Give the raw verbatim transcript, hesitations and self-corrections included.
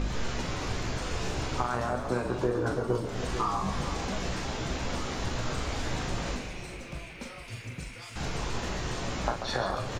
हाँ यार तो तेरे घर तो हाँ अच्छा